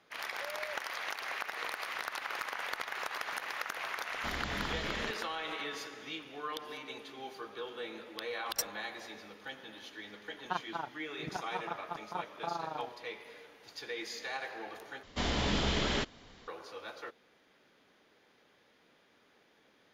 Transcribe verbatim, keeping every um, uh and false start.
InDesign is the world-leading tool for building layout and magazines in the print industry, and the print industry is really excited about things like this to help take today's static world of print. So that's our